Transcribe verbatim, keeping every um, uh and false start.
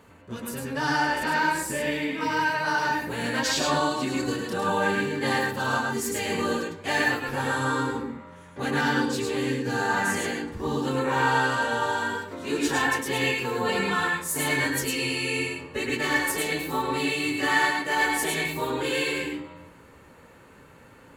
But tonight I saved my life when I showed you the door you never thought this day would ever come. When I looked you in the eyes and pulled the rug, you tried to take away my sanity. Baby, that's it for me, that, that's it for me.